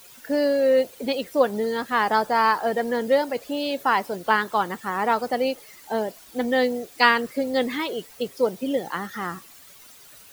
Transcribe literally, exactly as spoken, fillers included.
คือในอีกส่วนหนึ่งอะค่ะเราจะเอ่อดำเนินเรื่องไปที่ฝ่ายส่วนกลางก่อนนะคะเราก็จะรีบเอ่อดำเนินการคืนเงินให้อีกอีกส่วนที่เหลืออะค่ะ